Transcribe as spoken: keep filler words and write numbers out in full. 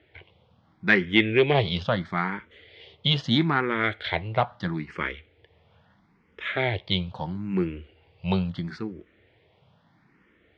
ได้ยินหรือไม่อีสร้อยฟ้าอีสีมาลาขันรับจะลุยไฟถ้าจริงของมึงมึงจึงสู้